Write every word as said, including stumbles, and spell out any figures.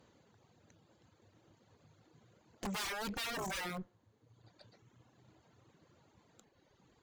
Твои глаза.